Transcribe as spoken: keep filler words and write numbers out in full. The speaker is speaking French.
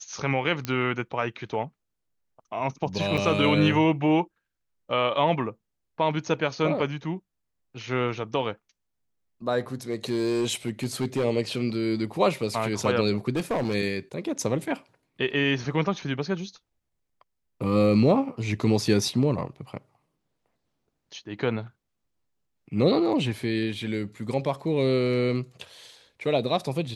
Ce serait mon rêve de d'être pareil que toi, hein. Un sportif comme ça de haut Bah, niveau, beau, euh, humble, pas un but de sa personne, pas ah, du tout. Je j'adorerais. bah écoute, mec, euh, je peux que te souhaiter un maximum de, de courage parce que ça va te demander Incroyable. beaucoup d'efforts, mais t'inquiète, ça va le faire. Et, et ça fait combien de temps que tu fais du basket juste? Euh, moi, j'ai commencé il y a six mois, là, à peu près. Tu déconnes. Non, non, non, j'ai fait, j'ai le plus grand parcours. euh, Tu vois, la draft, en fait,